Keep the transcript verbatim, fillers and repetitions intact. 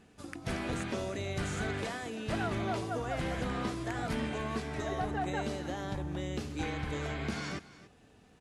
Es por eso que ahí no puedo tampoco quedarme quieto.